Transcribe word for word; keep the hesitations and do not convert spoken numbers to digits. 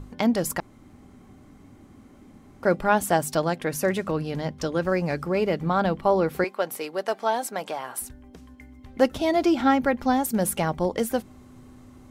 endoscopic microprocessed electrosurgical unit delivering a graded monopolar frequency with a plasma gas. The Kennedy Hybrid Plasma Scalpel is the